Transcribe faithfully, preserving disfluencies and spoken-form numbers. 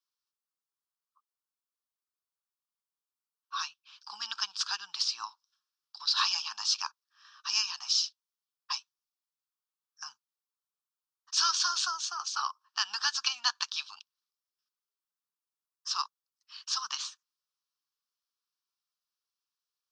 はい。米ぬかに浸かるんですよ。こう早い話が。早い話。はい。うん。そうそうそうそうそう。だぬか漬けになった気分。そう。そうです。